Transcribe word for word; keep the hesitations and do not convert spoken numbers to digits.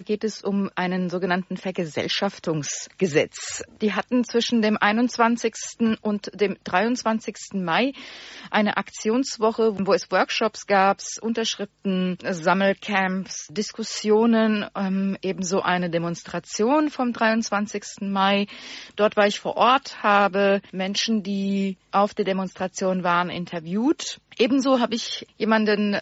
geht es um einen sogenannten Vergesellschaftungsgesetz. Die hatten zwischen dem einundzwanzigsten und dem dreiundzwanzigsten Mai eine Aktionswoche, wo es Workshops gab, Unterschriften, Sammelcamps, Diskussionen, ähm, ebenso eine Demonstration vom dreiundzwanzigsten Mai. Dort war ich vor Ort, habe Menschen, die auf der Demonstration waren, interviewt. Ebenso habe ich jemanden